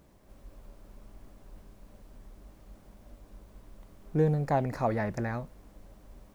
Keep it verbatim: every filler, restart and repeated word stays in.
เรื่องนั้นกลายเป็นข่าวใหญ่ไปแล้ว